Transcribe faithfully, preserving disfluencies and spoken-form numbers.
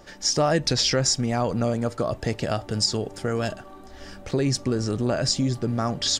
Started to stress me out knowing I've got to pick it up and sort through it. Please Blizzard, let us use the mount